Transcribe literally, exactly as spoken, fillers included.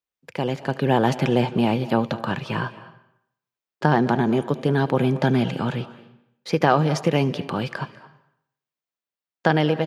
Pitkä letka kyläläisten lehmiä ja joutokarjaa. Taaempana nilkutti naapurin Taneli Ori. Sitä ohjasti renkipoika. Taneli